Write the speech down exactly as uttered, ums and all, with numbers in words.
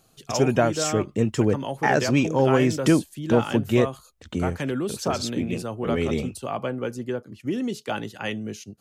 Jetzt würde dive wieder, straight into it, as we always rein, do. Don't forget to give gar keine Lust hatten, in dieser Holacratie zu arbeiten, weil sie gesagt haben, ich will mich gar nicht einmischen.